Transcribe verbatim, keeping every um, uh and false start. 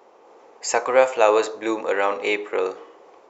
Sakura flowers bloom around April